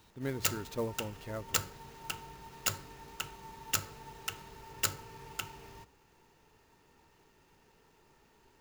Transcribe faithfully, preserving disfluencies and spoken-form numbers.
The minister's telephoned Catherine.